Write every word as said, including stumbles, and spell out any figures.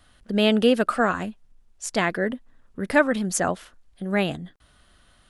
The man gave a cry, staggered, recovered himself, and ran.